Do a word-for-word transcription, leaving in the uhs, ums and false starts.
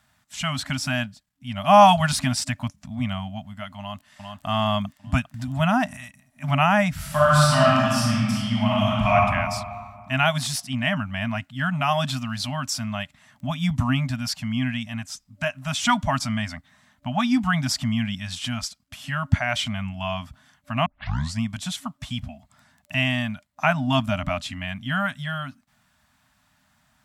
shows could have said, you know, oh, we're just going to stick with, you know, what we've got going on. Um, but when I when I first started listening to you on the podcast, and I was just enamored, man. Like, your knowledge of the resorts and, like, what you bring to this community, and it's that the show part's amazing. But what you bring to this community is just pure passion and love for not only Disney, but just for people. And I love that about you, man. You're you're